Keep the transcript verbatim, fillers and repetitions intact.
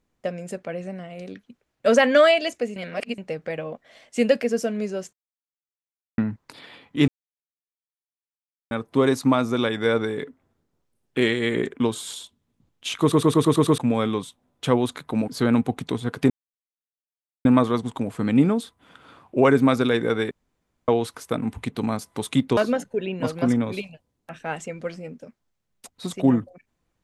también se parecen a él. O sea, no él específicamente, pero siento que esos son mis dos. Mm. Y tú eres más de la idea de eh, los chicos como de los chavos que como se ven un poquito, o sea, que tienen más rasgos como femeninos, o eres más de la idea de chavos que están un poquito más tosquitos, Más masculinos, masculinos. masculinos. Ajá, cien por ciento. Eso es Sí, cool.